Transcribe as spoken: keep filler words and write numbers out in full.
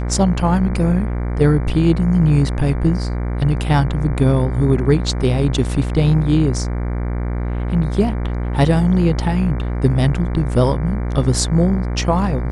Some time ago, there appeared in the newspapers an account of a girl who had reached the age of fifteen years, and yet had only attained the mental development of a small child.